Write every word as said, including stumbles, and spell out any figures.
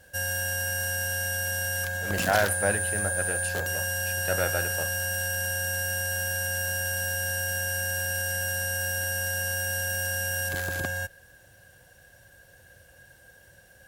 مش عارف بقالي كتير ما تابعتش والله، مش متابع بقالي فترة.